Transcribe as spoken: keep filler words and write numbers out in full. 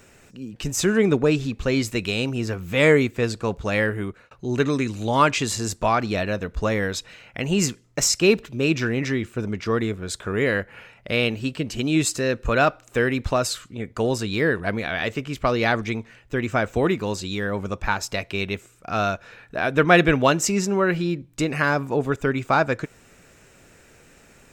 considering the way he plays the game, he's a very physical player who literally launches his body at other players, and he's escaped major injury for the majority of his career, and he continues to put up thirty plus you know, goals a year. I mean, I think he's probably averaging thirty-five, forty goals a year over the past decade. If uh, there might have been one season where he didn't have over thirty-five, I could